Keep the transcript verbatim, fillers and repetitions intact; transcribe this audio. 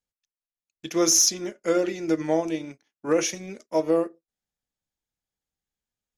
It was seen early in the morning rushing over